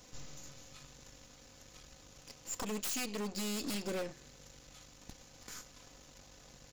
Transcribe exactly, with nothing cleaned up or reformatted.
включи другие игры